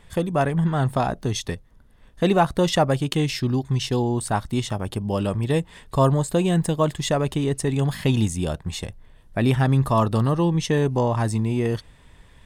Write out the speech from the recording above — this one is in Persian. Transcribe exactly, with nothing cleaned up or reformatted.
خیلی برای من منفعت داشته. خیلی وقتا شبکه که شلوغ میشه و سختی شبکه بالا میره، کارمزدهای انتقال تو شبکه اتریوم خیلی زیاد میشه. ولی همین کاردانا رو میشه با هزینه